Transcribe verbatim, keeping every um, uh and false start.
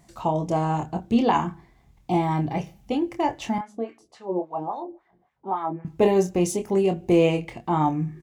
called uh, a pila, and I think that translates to a well. Um, but it was basically a big um,